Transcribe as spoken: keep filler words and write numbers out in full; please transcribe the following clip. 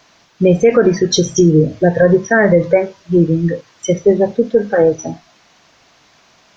Nei secoli successivi la tradizione del Thanksgiving si estese a tutto il paese.